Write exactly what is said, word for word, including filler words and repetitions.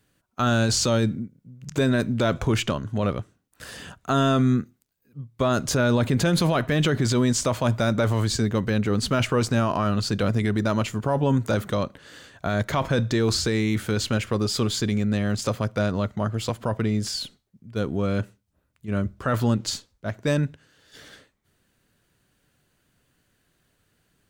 Uh, so then that, that pushed on, whatever. Um, but uh, like in terms of like Banjo-Kazooie and stuff like that, they've obviously got Banjo and Smash Bros. Now. I honestly don't think it'd be that much of a problem. They've got uh, Cuphead D L C for Smash Brothers sort of sitting in there and stuff like that, like Microsoft properties that were, you know, prevalent back then.